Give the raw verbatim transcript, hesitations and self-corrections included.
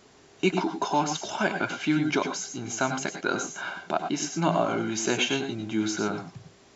It could cost quite a few jobs in some sectors, but it's not a recession inducer.